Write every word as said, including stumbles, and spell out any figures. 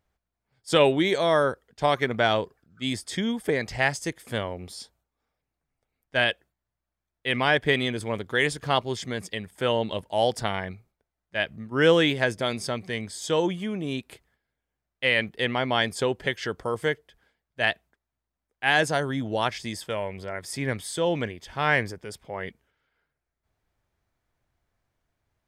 So we are talking about these two fantastic films that, in my opinion, is one of the greatest accomplishments in film of all time, that really has done something so unique and, in my mind, so picture perfect that as I rewatch these films, and I've seen them so many times at this point,